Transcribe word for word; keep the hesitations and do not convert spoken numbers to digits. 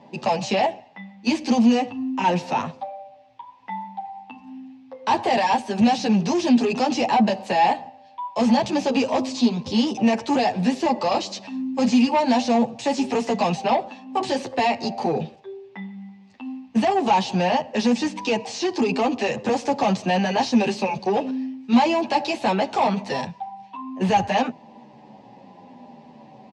i kącie jest równy alfa. A teraz w naszym dużym trójkącie A B C oznaczmy sobie odcinki, na które wysokość podzieliła naszą przeciwprostokątną poprzez P i Q. Zauważmy, że wszystkie trzy trójkąty prostokątne na naszym rysunku mają takie same kąty. Zatem